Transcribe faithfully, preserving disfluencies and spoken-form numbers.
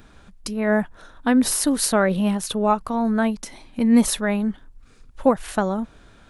Dear, I'm so sorry he has to walk all night in this rain. Poor fellow.